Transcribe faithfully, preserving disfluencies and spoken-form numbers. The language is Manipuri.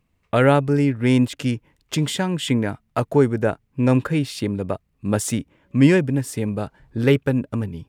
ꯑꯔꯥꯕꯜꯂꯤ ꯔꯦꯟꯖꯀꯤ ꯆꯤꯡꯁꯥꯡꯁꯤꯡꯅ ꯑꯀꯣꯏꯕꯗ ꯉꯝꯈꯩ ꯁꯦꯝꯂꯕ, ꯃꯁꯤ ꯃꯤꯑꯣꯏꯕꯅ ꯁꯦꯝꯕ ꯂꯩꯄꯟ ꯑꯃꯅꯤ꯫